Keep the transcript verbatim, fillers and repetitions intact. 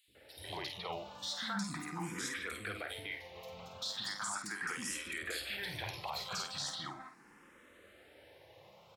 贵州山顶公园城的美女，是他斯特医学的天然百科精修。